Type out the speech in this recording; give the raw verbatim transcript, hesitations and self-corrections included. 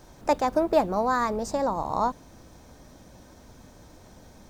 แต่แกเพิ่งเปลี่ยนเมื่อวานไม่ใช่หรอ